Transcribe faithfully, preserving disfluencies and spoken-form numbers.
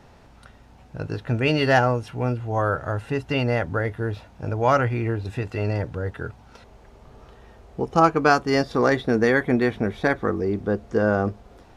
Uh, the convenient outlets ones were are fifteen amp breakers, and the water heater is a fifteen amp breaker. We'll talk about the installation of the air conditioner separately, but uh,